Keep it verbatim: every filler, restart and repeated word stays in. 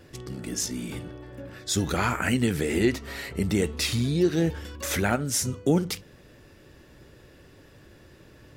gesehen. Sogar eine Welt, in der Tiere, Pflanzen und